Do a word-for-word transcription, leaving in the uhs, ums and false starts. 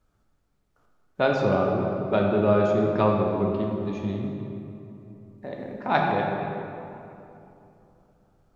Sen sor abi. Bende daha şey kalmadı. Bakayım düşüneyim. Ee, kahve.